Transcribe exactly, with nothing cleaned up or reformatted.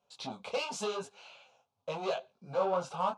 two cases, and yet no one's talking